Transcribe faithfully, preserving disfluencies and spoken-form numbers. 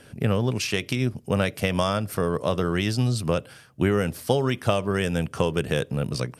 you know, a little shaky when I came on for other reasons, but we were in full recovery, and then COVID hit, and it was like,